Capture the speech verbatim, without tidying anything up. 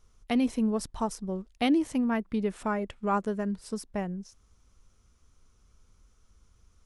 Anything was possible, anything might be defied rather than suspense.